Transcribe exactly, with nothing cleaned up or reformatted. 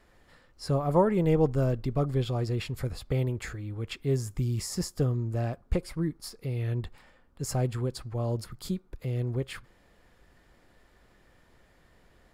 So I've already enabled the debug visualization for the spanning tree, which is the system that picks routes and decides which welds we keep and which